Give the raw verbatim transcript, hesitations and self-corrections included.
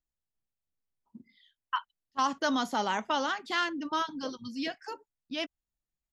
Tahta masalar falan, kendi mangalımızı yakıp